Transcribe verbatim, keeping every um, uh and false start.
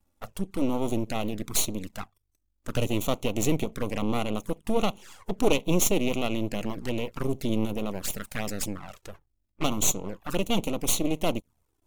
a tutto un nuovo ventaglio di possibilità. Potrete infatti ad esempio programmare la cottura oppure inserirla all'interno delle routine della vostra casa smart. Ma non solo, avrete anche la possibilità di